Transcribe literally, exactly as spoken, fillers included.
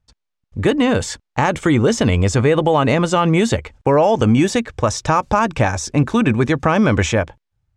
Good news! Ad-free listening is available on Amazon Music for all the music plus top podcasts included with your Prime membership.